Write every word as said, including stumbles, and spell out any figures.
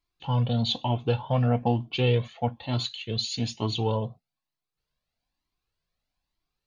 Correspondence of the Honourable J. Fortescue ceased as well.